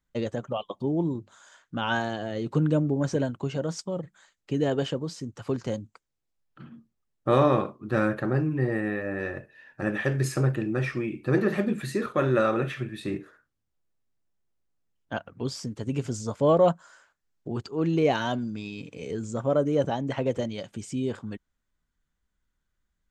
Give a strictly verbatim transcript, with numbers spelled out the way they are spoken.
حاجة تاكله على طول، مع يكون جنبه مثلا كشر اصفر كده يا باشا، بص انت فول تانك. اه ده كمان آه، انا بحب السمك المشوي. طب انت بتحب الفسيخ ولا مالكش في الفسيخ؟ أه، بص انت تيجي في الزفارة وتقول لي يا عمي الزفارة ديت عندي حاجة تانية، فسيخ